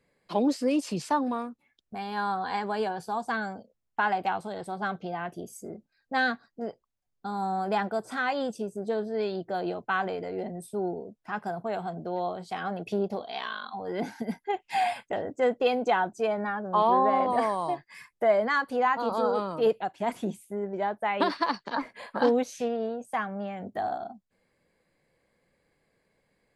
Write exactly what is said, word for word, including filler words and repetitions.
同时一起上吗？没有，哎，我有时候上芭蕾雕塑，有时候上皮拉提斯。那嗯，两个差异其实就是一个有芭蕾的元素，它可能会有很多想要你劈腿啊，或者就就是踮脚尖啊什么之类的。哦、对，那皮拉提斯、嗯嗯呃皮拉提斯比较在意呼吸上面的